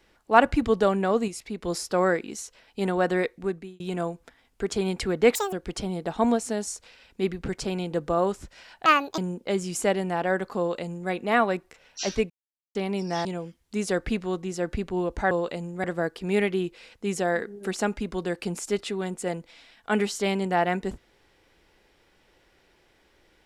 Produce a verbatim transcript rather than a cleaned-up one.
a lot of people don't know these people's stories, you know, whether it would be, you know, pertaining to addiction or pertaining to homelessness, maybe pertaining to both. Um, and as you said in that article, and right now, like, I think understanding that, you know, these are people, these are people who are part of and right of our community. These are, for some people, their constituents, and understanding that empathy